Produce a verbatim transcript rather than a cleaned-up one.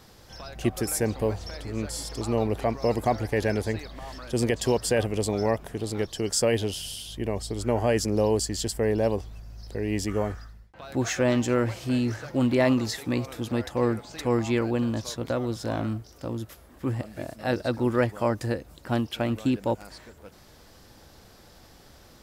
Keeps it simple, doesn't, doesn't overcomplicate anything. Doesn't get too upset if it doesn't work, he doesn't get too excited, you know, so there's no highs and lows, he's just very level, very easy going. Bushranger, he won the Angles for me. It was my third third year winning it, so that was um, that was a, a good record to kind of try and keep up.